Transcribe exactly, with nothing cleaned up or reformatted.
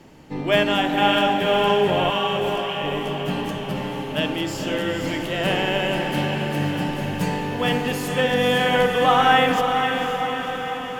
When I have no offering, let me serve again. When despair blinds